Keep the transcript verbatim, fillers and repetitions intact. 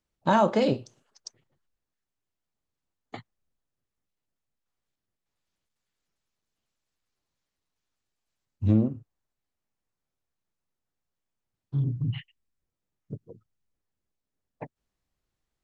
Ah, ok. Ujú.